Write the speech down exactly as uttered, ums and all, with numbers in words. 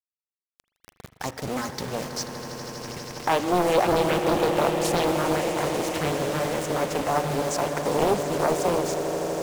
I could not do it. I really, I mean, I think at that same moment I was trying to learn as much about him as I could. He wasn't